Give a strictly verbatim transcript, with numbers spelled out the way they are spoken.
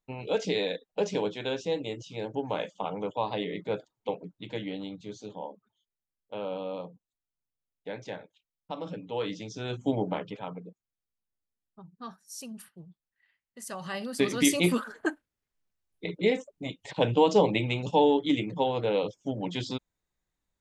嗯，而且而且我觉得现在年轻人不买房的话，还有一个懂一个原因就是哦，呃，讲讲他们很多已经是父母买给他们的。哦哦，幸福，这小孩为什么对，比因这么幸福？因因为你很多这种零零后、一零后的父母，就是。